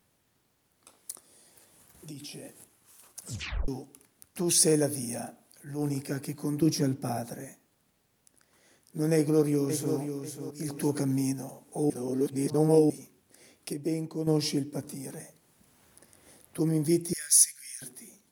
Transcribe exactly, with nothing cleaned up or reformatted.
Dice: tu, tu sei la via, l'unica che conduce al Padre. Non è glorioso, è glorioso il tuo cammino, o oh, che ben conosci il patire. Tu mi inviti a seguirti.